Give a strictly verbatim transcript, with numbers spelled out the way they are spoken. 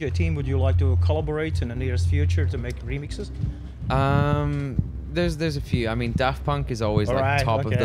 team would you like to collaborate in the nearest future to make remixes? Um, there's there's a few. I mean, Daft Punk is always All like right, top okay. of the